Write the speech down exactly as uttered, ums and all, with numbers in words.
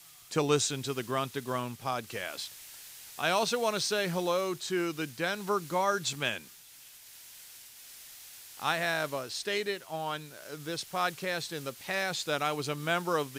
to listen to the Grunt to Groan podcast. I also want to say hello to the Denver Guardsmen. I have uh, stated on this podcast in the past that I was a member of